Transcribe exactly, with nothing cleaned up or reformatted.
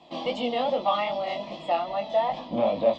Did you know the violin could sound like that? No, definitely.